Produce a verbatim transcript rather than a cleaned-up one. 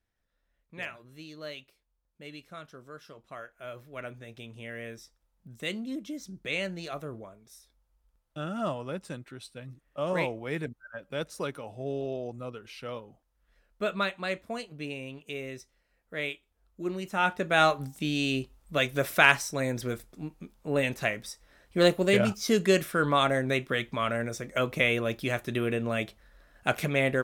Now, yeah. the, like, maybe controversial part of what I'm thinking here is, then you just ban the other ones. Oh, that's interesting. Oh, right. Wait a minute. That's like a whole nother show. But my, my point being is, right, when we talked about the, like, the fast lands with land types, you're like, well, they'd yeah. be too good for modern. They'd break modern. It's like, okay, like, you have to do it in, like, a commander